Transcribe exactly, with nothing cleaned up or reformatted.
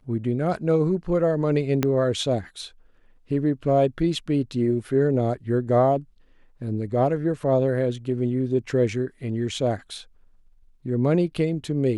We do not know who put our money into our sacks." He replied, "Peace be to you, fear not, your God and the God of your father has given you the treasure in your sacks. Your money came to me.